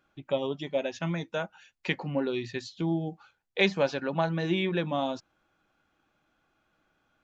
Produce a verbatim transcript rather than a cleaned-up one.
complicado llegar a esa meta, que como lo dices tú, eso, hacerlo más medible, más